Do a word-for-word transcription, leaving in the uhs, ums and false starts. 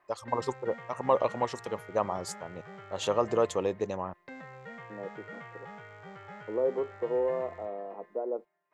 اخر مره شفت اخر مره اخر مره شفتك كان في جامعه يا اسطى، يعني شغال دلوقتي ولا ايه الدنيا معاك؟ ما فيش مشكلة. والله بص، هو آه، هبدأ لك